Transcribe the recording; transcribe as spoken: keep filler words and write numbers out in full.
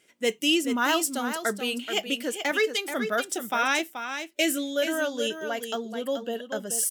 that these that milestones, these milestones are being hit, are being because hit everything because from everything birth to five, five is literally, is literally like a little like bit, a little of a